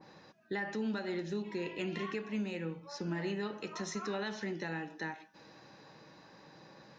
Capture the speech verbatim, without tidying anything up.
La tumba del duque Enrique I, su marido, está situada frente al altar.